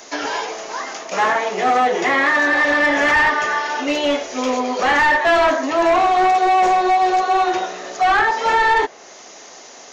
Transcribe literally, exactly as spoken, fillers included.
Sayonara, mitsubatos no.